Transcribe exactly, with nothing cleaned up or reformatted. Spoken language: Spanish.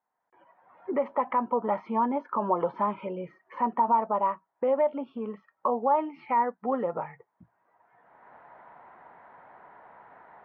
Destacan poblaciones como Los Ángeles, Santa Bárbara, Beverly Hills o Wilshire Boulevard.